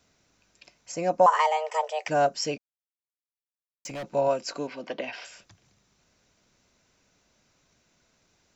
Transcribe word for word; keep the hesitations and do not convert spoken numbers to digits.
Singapore Island Country Club, Sig- Singapore School for the Deaf.